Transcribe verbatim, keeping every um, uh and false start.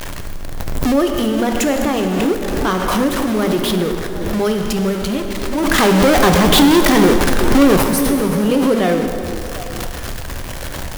মই এইমাত্ৰ এটা এন্দুৰ পাকঘৰত সোমোৱা দেখিলোঁ। মই ইতিমধ্যে মোৰ খাদ্যৰ আধাখিনিয়ে খালোঁ। মোৰ অসুস্থ নহ'লেই হ'ল আৰু।